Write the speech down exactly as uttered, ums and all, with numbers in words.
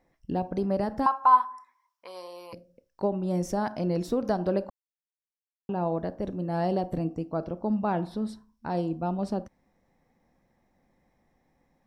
La primera etapa eh, comienza en el sur dándole a la hora terminada de la treinta y cuatro con valsos. Ahí vamos a